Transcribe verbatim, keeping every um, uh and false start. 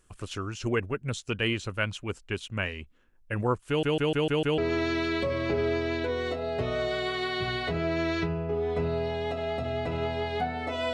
Officers who had witnessed the day's events with dismay and were filled filled filled filled filled